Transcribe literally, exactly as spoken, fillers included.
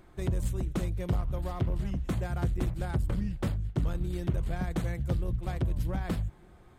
Ain't asleep thinking about the robbery that I did last week. Money in the bag, banker look like a drag.